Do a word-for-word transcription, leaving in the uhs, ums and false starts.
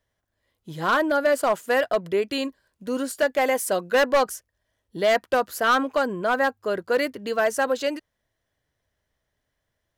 ह्या नव्या सॉफ्टवॅर अपडेटीन दुरुस्त केले सगळे बग्स. लॅपटॉप सामको नव्या करकरीत डिव्हायसाभशेन दिसता.